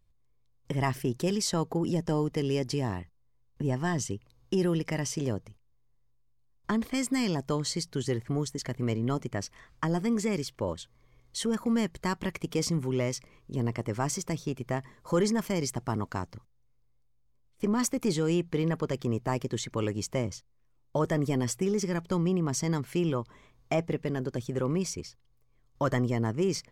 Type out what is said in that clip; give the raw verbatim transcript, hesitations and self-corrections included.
Γράφει η Κέλλη Σόκου για το o.gr. Διαβάζει η Ρούλη Καρασιλιώτη. Αν θες να ελαττώσεις τους ρυθμούς της καθημερινότητας, αλλά δεν ξέρεις πώς, σου έχουμε επτά πρακτικές συμβουλές για να κατεβάσεις ταχύτητα χωρίς να φέρεις τα πάνω κάτω. Θυμάστε τη ζωή πριν από τα κινητά και τους υπολογιστές, όταν για να στείλεις γραπτό μήνυμα σε έναν φίλο έπρεπε να το ταχυδρομήσεις, όταν για να δεις